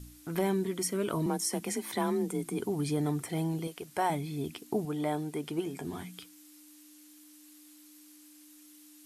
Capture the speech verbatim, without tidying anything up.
Vem brydde sig väl om att söka sig fram dit i ogenomtränglig, bergig, oländig vildmark?